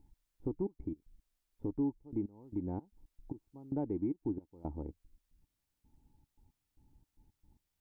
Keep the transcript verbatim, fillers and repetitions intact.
চতুৰ্থী চতুৰ্থ দিনৰ দিনা কুষ্মাণ্ডা দেৱীৰ পূজা কৰা হয়।